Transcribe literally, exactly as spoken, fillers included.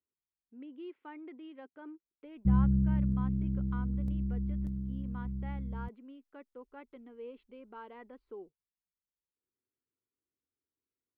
मिगी फंड दी रकम ते डाकघर मासिक आमदनी बचत स्कीम आस्तै लाजमी घट्टोघट्ट नवेश दे बारै दस्सो।